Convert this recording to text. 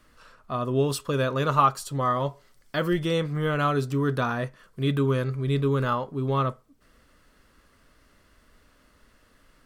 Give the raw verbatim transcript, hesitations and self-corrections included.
Uh, the Wolves play the Atlanta Hawks tomorrow. Every game from here on out is do or die. We need to win. We need to win out. We want to